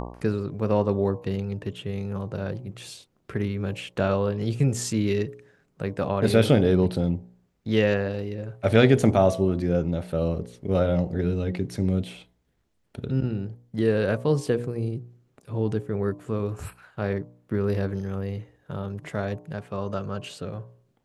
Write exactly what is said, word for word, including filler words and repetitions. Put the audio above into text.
because with all the warping and pitching, all that, you can just pretty much dial in. You can see it, like the audio. Especially in Ableton. Yeah, yeah. I feel like it's impossible to do that in F L. It's well, I don't really like it too much. But Mm, yeah, F L is definitely a whole different workflow. I really haven't really um tried F L that much, so